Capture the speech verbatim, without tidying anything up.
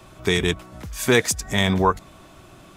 updated, fixed, and worked.